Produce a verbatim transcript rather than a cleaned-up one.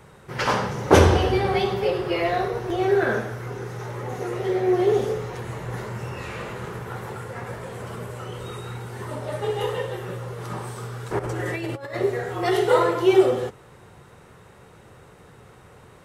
You gonna wait, pretty girl? Yeah. I'm gonna wait. Three, one. That's all you.